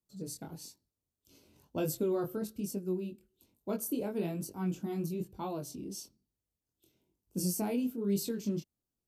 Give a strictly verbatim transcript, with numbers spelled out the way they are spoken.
to discuss. Let's go to our first piece of the week. What's the evidence on trans youth policies? The Society for Research and